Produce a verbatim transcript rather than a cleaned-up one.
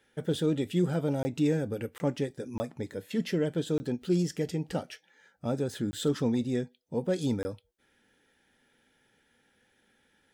episode. If you have an idea about a project that might make a future episode, then please get in touch, either through social media or by email.